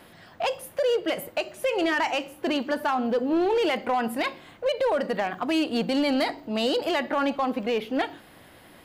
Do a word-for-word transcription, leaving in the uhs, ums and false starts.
X three plus X എങ്ങനെയാണ് X three plus ആവുന്നത് മൂന്ന് ഇലക്ട്രോൺസിനെ വിട്ടുകൊടുത്തിട്ടാണ്. അപ്പൊ ഇതിൽ നിന്ന് മെയിൻ ഇലക്ട്രോണിക് കോൺഫിഗറേഷന്